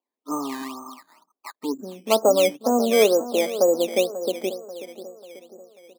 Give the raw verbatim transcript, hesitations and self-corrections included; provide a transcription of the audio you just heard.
ああ。またあの、イスタンブールってやっぱり歴史的